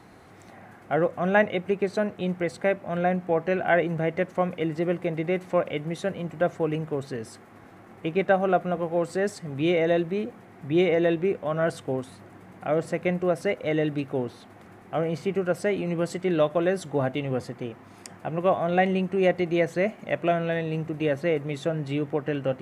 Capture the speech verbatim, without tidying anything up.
আৰু online application in prescribe online portal R invited from eligible candidate for admission in to the following কোৰ্চেছ এইকেইটা হ'ল আপোনালোকৰ কোৰ্চেছ B A L L B B A L L B honours course আৰু ছেকেণ্ডটো আছে এল L B course আৰু institute আছে university law college Guwahati university আপোনালোকৰ online লিংকটো ইয়াতে দি আছে এপ্লাই অনলাইন লিংকটো দি আছে এডমিশ্যন জিঅ' পৰ্টেল ডট